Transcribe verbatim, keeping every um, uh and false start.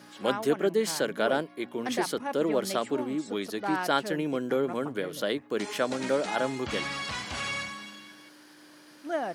मध्य प्रदेश सरकारान एकोणशे सत्तर वर्सापूर्वी वैजकी चांचणी मंडळ म्हण वेवसायीक परीक्षा मंडळ आरंभ केलें.